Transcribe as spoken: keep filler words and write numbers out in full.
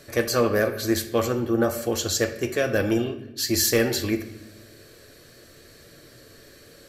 Aquests albergs disposen d'una fossa sèptica de mil sis-cents litres.